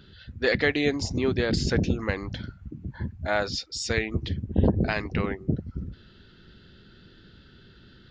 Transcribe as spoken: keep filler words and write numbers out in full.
The Acadians knew their settlement as Saint Antoine.